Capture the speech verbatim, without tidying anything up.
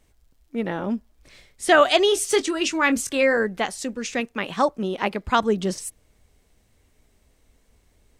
you know. So any situation where I'm scared that super strength might help me, I could probably just